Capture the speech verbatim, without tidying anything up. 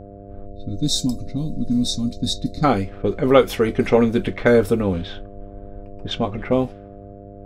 So this smart control we're going to assign to this decay, for envelope three controlling the decay of the noise. This smart control